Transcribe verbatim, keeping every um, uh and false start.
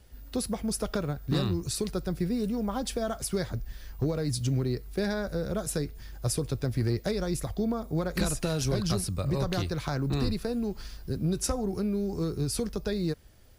تصبح مستقرة، لأن السلطة التنفيذية اليوم ما عادش فيها رأس واحد هو رئيس الجمهورية، فيها رأسي السلطة التنفيذية، أي رئيس الحكومة ورئيس كارتاج والقصبة بطبيعة أوكي. الحال، وبالتالي فإنه نتصوروا أنه سلطتي